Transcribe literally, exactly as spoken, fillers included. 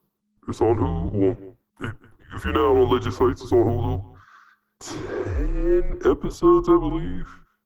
It's on Hulu. Well, it, if you're not on religious sites, it's on Hulu. Ten episodes, I believe.